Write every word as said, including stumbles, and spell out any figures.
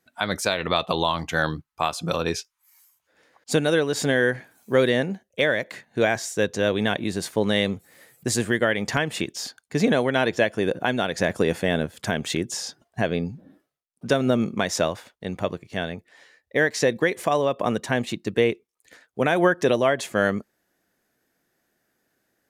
I'm excited about the long-term possibilities. So another listener wrote in, Eric, who asked that uh, we not use his full name. This is regarding timesheets. Because, you know, we're not exactly, the, I'm not exactly a fan of timesheets, having done them myself in public accounting. Eric said, great follow-up on the timesheet debate. When I worked at a large firm,